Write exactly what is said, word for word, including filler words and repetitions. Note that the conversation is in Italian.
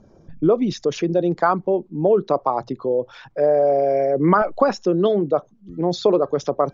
L'ho visto scendere in campo molto apatico, eh, ma questo non, da, non solo da questa parte